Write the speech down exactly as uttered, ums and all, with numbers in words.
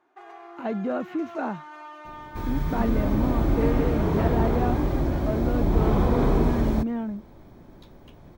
Àjọ FIFA ń palẹ̀mọ́ eré ìdárayá ọlọ́dọọdún mẹ́rin mẹ́rin